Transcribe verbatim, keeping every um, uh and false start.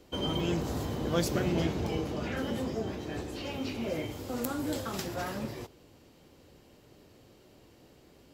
I mean, if I spend my whole life... For London Underground.